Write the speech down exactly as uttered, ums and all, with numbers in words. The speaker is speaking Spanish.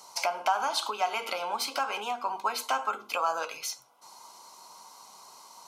cantadas cuya letra y música venía compuesta por trovadores.